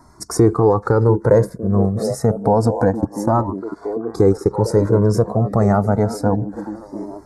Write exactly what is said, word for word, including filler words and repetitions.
que você coloca no pré, no, não sei se é pós ou pré-fixado, que aí você consegue pelo menos acompanhar a variação